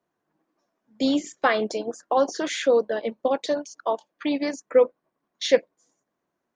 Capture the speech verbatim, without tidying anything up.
These findings also show the importance of previous group shifts.